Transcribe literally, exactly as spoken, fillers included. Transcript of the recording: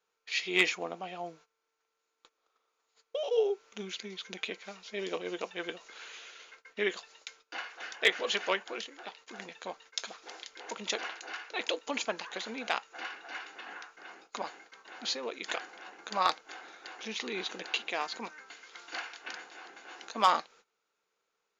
She is one of my own. Oh, Blue Sleeve's gonna kick ass. Here we go, here we go, here we go. Here we go. Hey, what's it, boy? What is it? Ah, come on, come on. Fucking check. Hey, don't punch my knackers, I need that. Come on. Let's see what you got. Come on. Blue Sleeve's gonna kick ass, come on. Come on.